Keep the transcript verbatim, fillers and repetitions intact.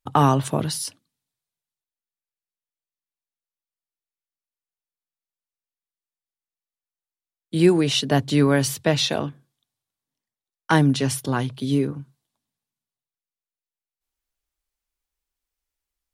Alfors. You wish that you were special. I'm just like you.